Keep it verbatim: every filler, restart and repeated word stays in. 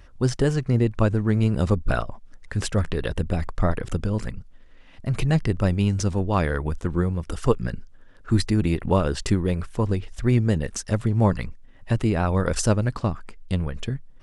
was designated by the ringing of a bell constructed at the back part of the building, and connected by means of a wire with the room of the footman, whose duty it was to ring fully three minutes every morning at the hour of seven o'clock in winter